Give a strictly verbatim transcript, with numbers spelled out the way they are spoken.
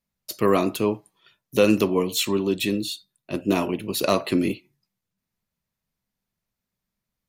Esperanto, then the world's religions, and now it was alchemy.